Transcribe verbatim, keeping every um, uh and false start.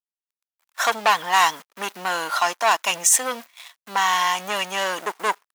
Không bảng lảng, mịt mờ khói tỏa cành xương, mà nhờ nhờ đục đục